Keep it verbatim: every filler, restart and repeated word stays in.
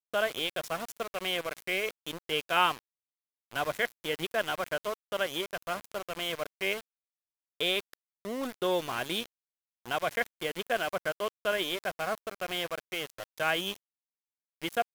उत्तर एकसहस्रतमे वर्षे इन्तेकाम् नवषष्ट्यधिकनवशतोत्तर एकसहस्रतमे वर्षे एक फूल दो माली नवषष्ट्यधिकनवशतोत्तर एकसहस्रतमे वर्षे सच्चाई द्विसप्तति